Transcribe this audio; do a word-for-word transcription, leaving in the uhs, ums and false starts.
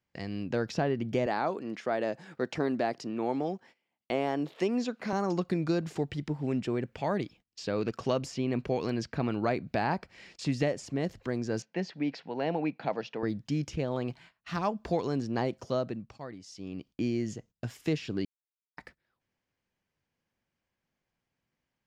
and they're excited to get out and try to return back to normal. And things are kind of looking good for people who enjoy to party. So the club scene in Portland is coming right back. Suzette Smith brings us this week's Willamette Week cover story detailing how Portland's nightclub and party scene is officially